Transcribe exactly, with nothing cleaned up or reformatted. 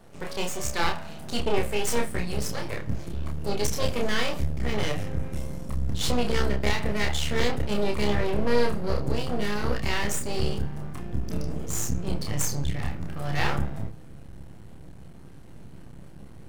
for tasty stock, keep in your freezer for use later. You just take a knife, kind of shimmy down the back of that shrimp, and you're going to remove what we know as the intestine tract. Pull it out.